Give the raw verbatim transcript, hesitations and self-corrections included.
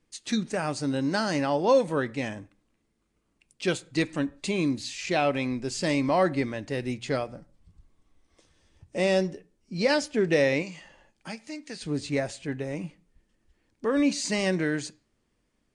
It's two thousand nine all over again. Just different teams shouting the same argument at each other. And yesterday, I think this was yesterday, Bernie Sanders